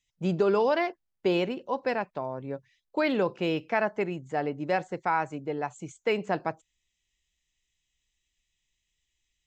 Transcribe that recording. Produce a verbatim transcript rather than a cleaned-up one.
di dolore perioperatorio, quello che caratterizza le diverse fasi dell'assistenza al paziente